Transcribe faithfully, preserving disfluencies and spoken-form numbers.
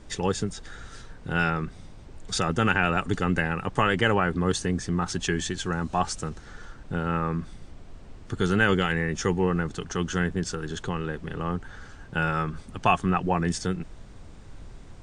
license. Um, so I don't know how that would have gone down. I'll probably get away with most things in Massachusetts around Boston, um, because I never got in any trouble, I never took drugs or anything, so they just kind of left me alone, um, apart from that one incident